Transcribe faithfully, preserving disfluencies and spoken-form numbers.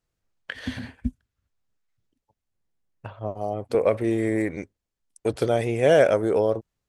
हाँ तो अभी उतना ही है अभी और।